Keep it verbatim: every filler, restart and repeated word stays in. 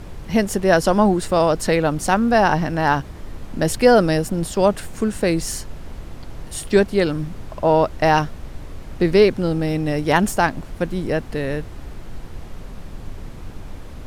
hen til det her sommerhus for at tale om samvær. Han er maskeret med sådan en sort fullface styrthjelm og er bevæbnet med en øh, jernstang, fordi at øh,